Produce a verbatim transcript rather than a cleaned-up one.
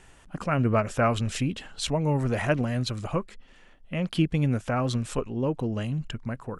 I climbed about a thousand feet, swung over the headlands of the hook, and keeping in the thousand-foot local lane, took my course.